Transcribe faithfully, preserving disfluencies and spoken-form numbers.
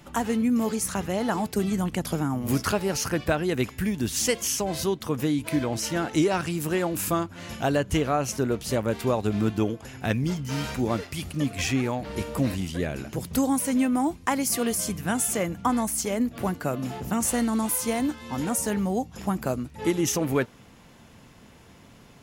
avenue Maurice Ravel à Antony dans le quatre-vingt-onze. Vous traverserez Paris avec plus de sept cents autres véhicules anciens et arriverez enfin à la terrasse de l'Observatoire de Meudon à midi pour un pique-nique géant et convivial. Pour tout renseignement, allez sur le site vincennes en ancienne point com. Vincennes en ancienne, en un seul mot, .com. Et les sans-voitures.